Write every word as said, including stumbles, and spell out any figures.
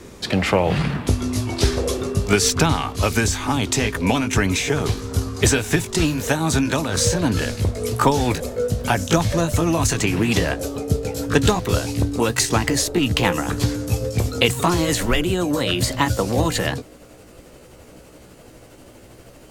control. The star of this high-tech monitoring show is a fifteen thousand dollar cylinder called a Doppler velocity reader. The Doppler works like a speed camera. It fires radio waves at the water